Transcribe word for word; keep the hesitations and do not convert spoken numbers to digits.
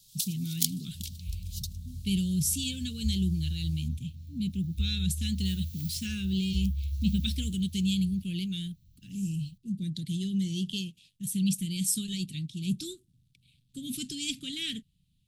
se llamaba lenguaje. Pero sí era una buena alumna realmente. Me preocupaba bastante, era responsable. Mis papás creo que no tenían ningún problema eh, en cuanto a que yo me dedique a hacer mis tareas sola y tranquila. ¿Y tú? ¿Cómo fue tu vida escolar?